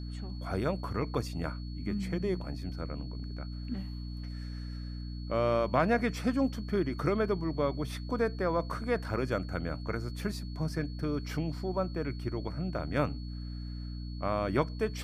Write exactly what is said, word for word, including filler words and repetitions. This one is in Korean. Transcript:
그렇죠. 과연 그럴 것이냐. 이게 음. 최대의 관심사라는 겁니다. 네. 어, 만약에 최종 투표율이 그럼에도 불구하고 십구 대 때와 크게 다르지 않다면 그래서 칠십 퍼센트 중후반대를 기록을 한다면 어, 역대